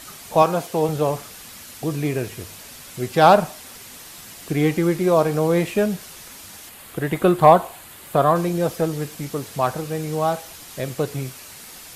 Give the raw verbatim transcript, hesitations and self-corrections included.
cornerstones of good leadership, which are creativity or innovation, critical thought, surrounding yourself with people smarter than you are, empathy,